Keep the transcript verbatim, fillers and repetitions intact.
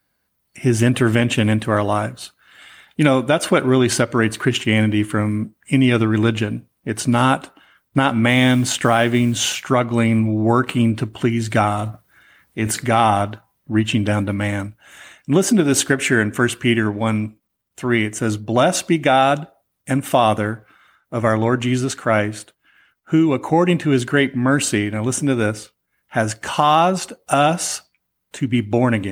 his intervention into our lives. You know, that's what really separates Christianity from any other religion. It's not, not man striving, struggling, working to please God. It's God reaching down to man. And listen to this scripture in First Peter one three. It says, "Blessed be God and Father of our Lord Jesus Christ, who according to his great mercy," now listen to this, "has caused us to be born again."